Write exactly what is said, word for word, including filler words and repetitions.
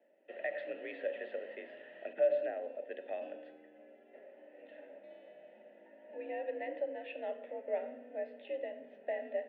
excellent research facilities and personnel of the department. We have an international program where students spend